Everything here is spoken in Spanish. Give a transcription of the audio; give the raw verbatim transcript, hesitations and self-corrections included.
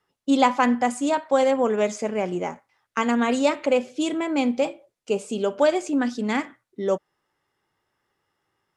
y la fantasía puede volverse realidad. Ana María cree firmemente que si lo puedes imaginar, lo